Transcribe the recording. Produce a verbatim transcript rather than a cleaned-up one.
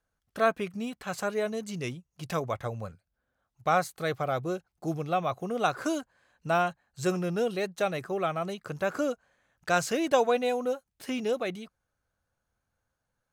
ट्राफिकनि थासारियानो दिनै गिथाव-बाथावमोन। बास ड्राइभाराबो गुबुन लामाखौनो लाखो ना जोंनोनो लेट जानायखौ लानानै खोन्थाखो, गासै दावबायनायावनो थैनो बायदि!